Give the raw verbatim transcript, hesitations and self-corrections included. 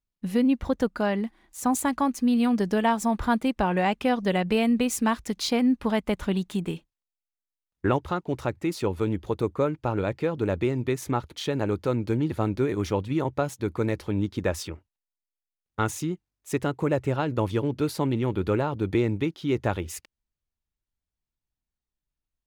Venue Protocol, cent cinquante millions de dollars empruntés par le hacker de la B N B Smart Chain pourraient être liquidés. L'emprunt contracté sur Venue Protocol par le hacker de la B N B Smart Chain à l'automne deux mille vingt-deux est aujourd'hui en passe de connaître une liquidation. Ainsi, c'est un collatéral d'environ deux cents millions de dollars de B N B qui est à risque.